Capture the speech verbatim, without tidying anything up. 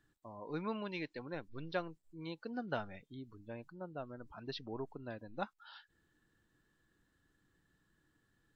어, 의문문이기 때문에 문장이 끝난 다음에 이 문장이 끝난 다음에는 반드시 뭐로 끝나야 된다?